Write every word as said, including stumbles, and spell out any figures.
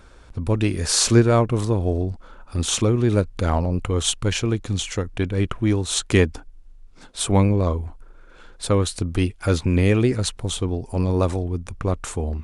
The body is slid out of the hall and slowly let down onto a specially constructed eight-wheel skid, swung low, so as to be as nearly as possible on a level with the platform.